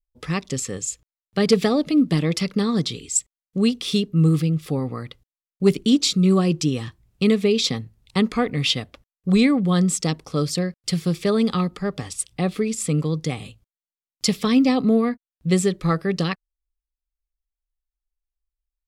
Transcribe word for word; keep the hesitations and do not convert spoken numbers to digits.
practices. By developing better technologies, we keep moving forward. With each new idea, innovation, and partnership, we're one step closer to fulfilling our purpose every single day. To find out more, visit Parker dot com.